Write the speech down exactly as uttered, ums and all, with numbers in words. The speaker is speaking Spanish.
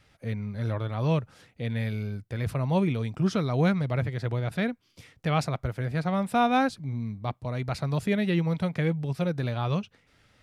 en el ordenador, en el teléfono móvil o incluso en la web, me parece que se puede hacer. Te vas a las preferencias avanzadas, vas por ahí pasando opciones y hay un momento en que ves buzones delegados